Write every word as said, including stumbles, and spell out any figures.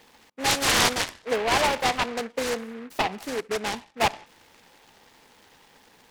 ในงานเนี่ยหรือว่าเราจะทำเป็นธีมสองขีดดีไหมแบบ